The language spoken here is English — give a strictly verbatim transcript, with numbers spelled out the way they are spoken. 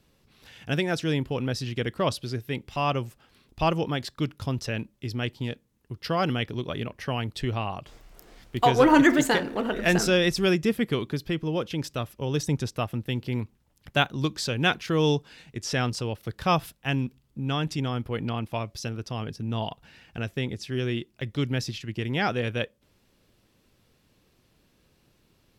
And I think that's a really important message to get across, because I think part of part of what makes good content is making it, or trying to make it look like you're not trying too hard. Because oh, one hundred percent, it, it can, one hundred percent. And so it's really difficult because people are watching stuff or listening to stuff and thinking, that looks so natural, it sounds so off the cuff, and ninety-nine point nine five percent of the time it's not. And I think it's really a good message to be getting out there that